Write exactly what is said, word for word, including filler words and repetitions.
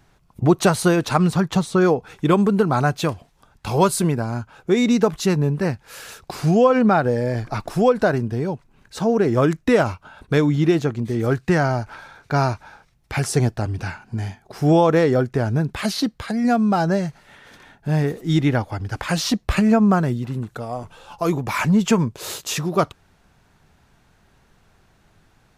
못 잤어요, 잠 설쳤어요, 이런 분들 많았죠. 더웠습니다. 왜 이리 덥지 했는데 구월 말에 아 구월 달인데요. 서울에 열대야, 매우 이례적인데 열대야가 발생했답니다. 네, 구월에 열대야는 팔십팔 년 만에 일이라고 합니다. 팔십팔 년 만에 일이니까 아 이거 많이 좀 지구가